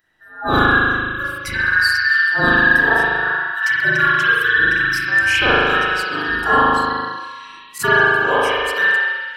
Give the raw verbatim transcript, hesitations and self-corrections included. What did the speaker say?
Some of the